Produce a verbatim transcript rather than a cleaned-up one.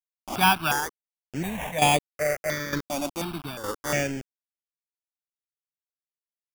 Shadrach, Meshach, and, and Abednego. And